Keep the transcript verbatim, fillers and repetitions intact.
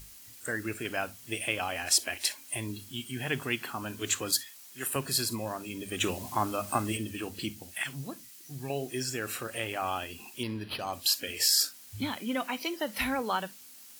very briefly about the A I aspect. And you, you had a great comment, which was your focus is more on the individual, on the on the individual people. And what role is there for A I in the job space? Yeah, you know, I think that there are a lot of